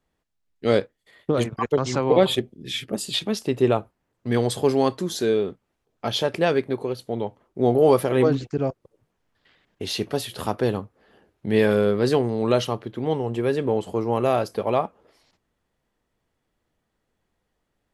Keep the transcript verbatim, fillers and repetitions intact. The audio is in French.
Ouais. Et Ouais, je il me voulait rappelle rien d'une fois, je savoir. sais, je sais pas si, je sais pas si t'étais là, mais on se rejoint tous euh, à Châtelet avec nos correspondants. Où en gros, on va faire les Ouais, j'étais là. Et je sais pas si tu te rappelles, hein. Mais euh, vas-y, on lâche un peu tout le monde. On dit, vas-y, bah, on se rejoint là, à cette heure-là.